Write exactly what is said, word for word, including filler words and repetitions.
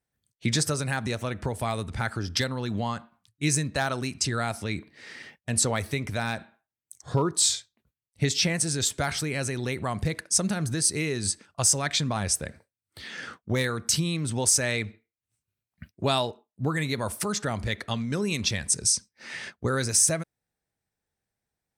He just doesn't have the athletic profile that the Packers generally want. Isn't that elite tier athlete. And so I think that hurts his chances, especially as a late round pick. Sometimes this is a selection bias thing where teams will say, well, we're going to give our first round pick a million chances, whereas a seventh